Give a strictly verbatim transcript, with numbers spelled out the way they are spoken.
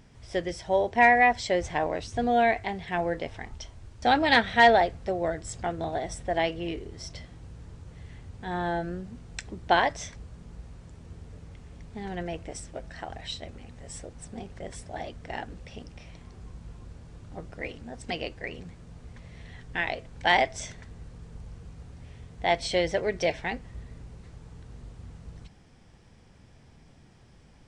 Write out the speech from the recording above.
So this whole paragraph shows how we're similar and how we're different. So I'm going to highlight the words from the list that I used. Um, but, and I'm going to make this, what color should I make this? Let's make this like um, pink or green. Let's make it green. Alright, but that shows that we're different.